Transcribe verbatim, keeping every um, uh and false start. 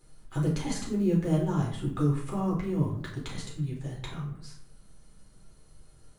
And the testimony of their lives would go far beyond the testimony of their tongues.